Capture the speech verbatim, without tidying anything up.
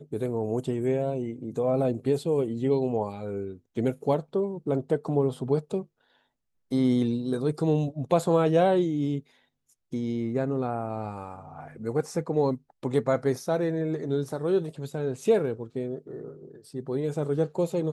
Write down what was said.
Yo tengo muchas ideas y, y todas las empiezo y llego como al primer cuarto, plantear como los supuestos y le doy como un, un paso más allá y, y ya no la... Me cuesta hacer como... Porque para pensar en el, en el desarrollo tienes que pensar en el cierre, porque eh, si podías desarrollar cosas y no